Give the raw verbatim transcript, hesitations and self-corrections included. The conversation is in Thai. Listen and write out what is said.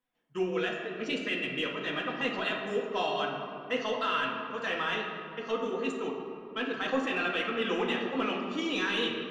ดูและไม่ใช่เซ็นอย่างเดียวเข้าใจไหมต้องให้เขาแอปพูฟก่อนให้เขาอ่านเข้าใจไหมให้เขาดูให้สุดมันสุดท้ายเขาเซ็นอะไรไปก็ไม่รู้เนี่ยเขาก็มาลงที่พี่ไง